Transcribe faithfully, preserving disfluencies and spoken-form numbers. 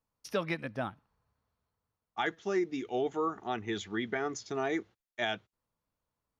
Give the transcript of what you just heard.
still getting it done. I played the over on his rebounds tonight at